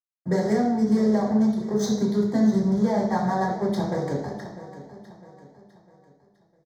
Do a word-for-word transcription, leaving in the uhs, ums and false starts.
Berreun milioi lagunek ikusi dituzten bi mila eta hamalauko txapelketak.